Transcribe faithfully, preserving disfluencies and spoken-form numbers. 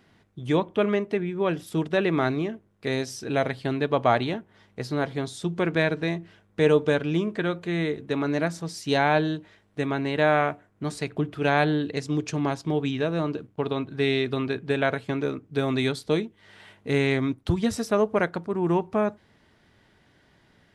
Yo actualmente vivo al sur de Alemania, que es la región de Bavaria. Es una región súper verde, pero Berlín creo que de manera social, de manera, no sé, cultural, es mucho más movida de donde, por donde, de donde, de la región de, de donde yo estoy. Em, ¿tú ya has estado por acá por Europa?